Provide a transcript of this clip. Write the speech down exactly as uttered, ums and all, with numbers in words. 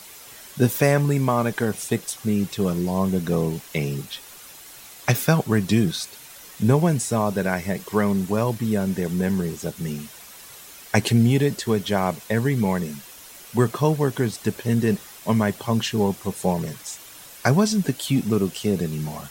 The family moniker fixed me to a long-ago age. I felt reduced. No one saw that I had grown well beyond their memories of me. I commuted to a job every morning, where coworkers depended on my punctual performance. I wasn't the cute little kid anymore.